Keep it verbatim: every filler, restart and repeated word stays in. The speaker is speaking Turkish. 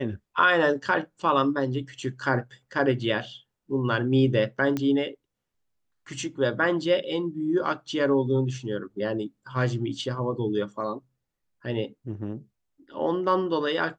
Aynen. Aynen, kalp falan bence küçük, kalp, karaciğer, bunlar mide. Bence yine küçük ve bence en büyüğü akciğer olduğunu düşünüyorum. Yani hacmi, içi hava doluyor falan. Hani Hı hı. ondan dolayı